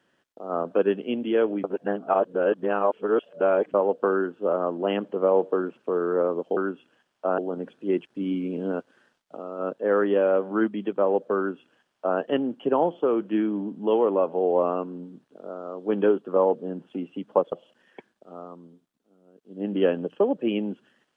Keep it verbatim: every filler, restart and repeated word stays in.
Uh, but in India, we've uh, now first uh, developers, uh, LAMP developers for uh, the whole uh, Linux P H P uh, uh, area, Ruby developers, uh, and can also do lower level um, uh, Windows development, C, C plus plus um, uh, in India. In the Philippines,